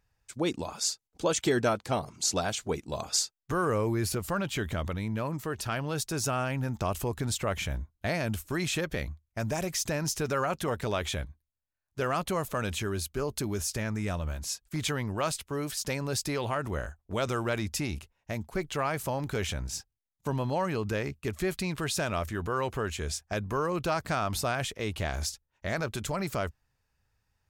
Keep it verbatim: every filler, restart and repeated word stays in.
weight loss. PlushCare.com slash weight loss. Burrow is a furniture company known for timeless design and thoughtful construction, and free shipping, and that extends to their outdoor collection. Their outdoor furniture is built to withstand the elements, featuring rust-proof stainless steel hardware, weather-ready teak, and quick-dry foam cushions. For Memorial Day, get fifteen percent off your Burrow purchase at burrow.com slash ACAST and up to twenty-five percent